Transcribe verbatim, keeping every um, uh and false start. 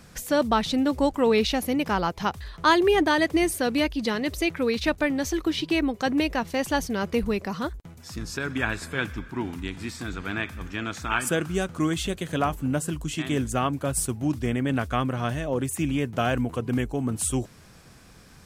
SERB बाशिंदों को Croatia से निकाला था। आलमी अदालत ने सर्बिया की जानिब से क्रोएशिया पर नस्लकुशी के मुकदमे का फैसला सुनाते हुए कहा, सर्बिया क्रोएशिया के खिलाफ नस्लकुशी के इल्जाम का सबूत देने में नाकाम रहा है और इसीलिए दायर मुकदमे को मनसूख